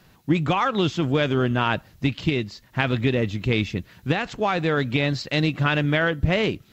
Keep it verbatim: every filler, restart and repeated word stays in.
regardless of whether or not the kids have a good education. That's why they're against any kind of merit pay.